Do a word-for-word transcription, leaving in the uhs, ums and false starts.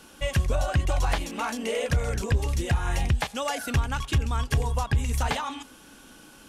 Roll it over him and never look behind. No I see man a kill man over piece I am.